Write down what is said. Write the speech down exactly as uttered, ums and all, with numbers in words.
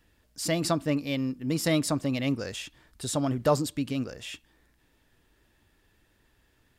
saying something in, me saying something in English to someone who doesn't speak English